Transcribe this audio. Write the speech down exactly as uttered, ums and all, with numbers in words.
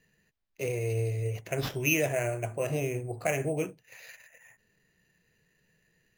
eh, están subidas, las podés buscar en Google.